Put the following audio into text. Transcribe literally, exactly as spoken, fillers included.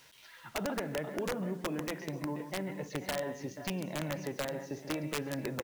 Other than that, oral mucolytics include N-acetylcysteine. N-acetylcysteine present in the